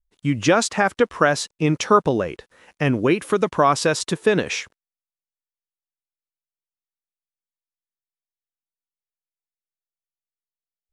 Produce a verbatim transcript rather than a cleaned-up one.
You just have to press Interpolate and wait for the process to finish.